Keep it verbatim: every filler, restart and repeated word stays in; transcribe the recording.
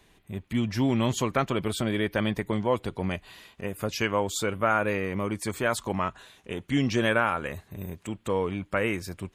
più giù non soltanto le persone direttamente coinvolte, come eh, faceva osservare Maurizio Fiasco, ma eh, più in generale eh, tutto il paese, tutto